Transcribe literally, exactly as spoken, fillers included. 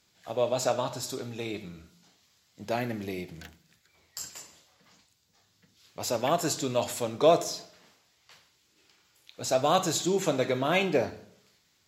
Aber was erwartest du im Leben, in deinem Leben? Was erwartest du noch von Gott? Was erwartest du von der Gemeinde?